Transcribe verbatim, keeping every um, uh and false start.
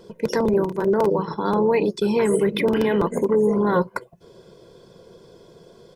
Peter Muyovano wahawe igihembo cy'umunyamakuru w'umwaka